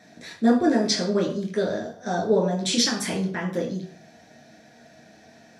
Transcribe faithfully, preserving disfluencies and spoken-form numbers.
能不能成为一个呃我们去上才艺班的一